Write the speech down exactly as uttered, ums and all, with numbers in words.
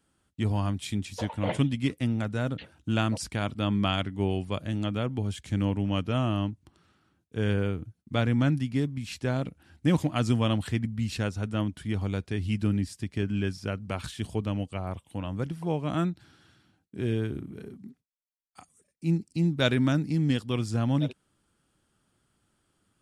یهو همچین چیزی کنم، چون دیگه انقدر لمس کردم مرگو و انقدر باهاش کنار اومدم، برای من دیگه بیشتر نمیخوام از اونورم خیلی بیش از حدم توی حالت هیدونیستی که لذت بخشی خودم رو غرق کنم، ولی واقعا این این برای من این مقدار زمانی